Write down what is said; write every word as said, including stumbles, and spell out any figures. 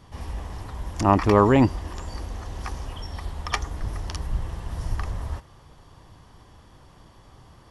onto a ring.